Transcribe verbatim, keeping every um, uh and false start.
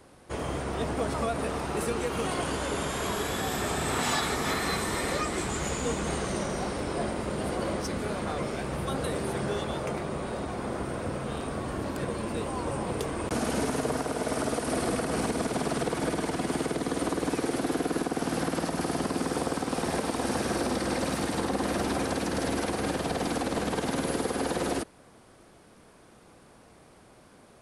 ちょっと待って、一緒にやって。先哥嘛，翻的先哥嘛。